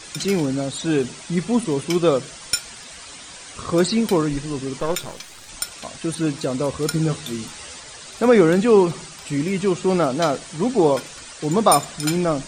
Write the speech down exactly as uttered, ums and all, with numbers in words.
经文呢是以弗所书的核心，或者以弗所书的高潮，啊，就是讲到和平的福音。那么有人就举例就说呢，那如果我们把福音呢